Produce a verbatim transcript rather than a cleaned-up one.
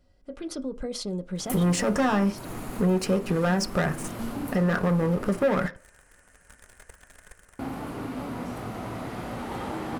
The principal person in the procession. You shall die when you take your last breath, and not one moment before.